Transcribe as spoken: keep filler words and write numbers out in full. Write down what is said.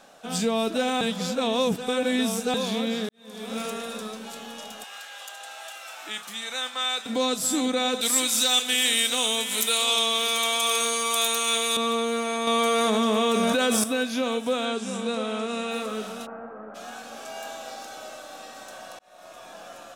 جاده اکشاف بریزنجی ای پیرمرد با صورت رو زمین افتاد دست جا بزد